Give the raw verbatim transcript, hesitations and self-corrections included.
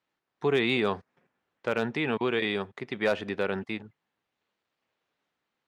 Pure io. Tarantino pure io. Che ti piace di Tarantino?